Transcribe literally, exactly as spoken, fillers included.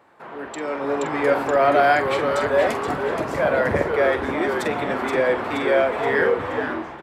We're doing a little V F RADA action today. Got our head guide youth taking a V I P out here.